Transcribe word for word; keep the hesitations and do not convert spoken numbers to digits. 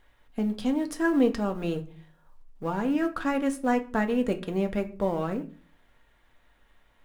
And can you tell me, Tommy, why you quite dislike Buddy the guinea pig boy?